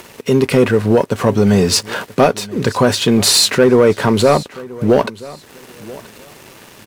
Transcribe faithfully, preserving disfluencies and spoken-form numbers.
indicator of what the problem is. But the question straight away comes up, what